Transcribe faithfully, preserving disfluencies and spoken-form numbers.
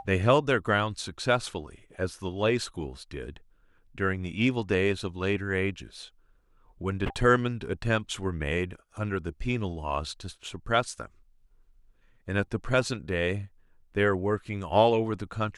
They held their ground successfully, as the lay schools did, during the evil days of later ages, when determined attempts were made under the penal laws to suppress them. And at the present day, they are working all over the country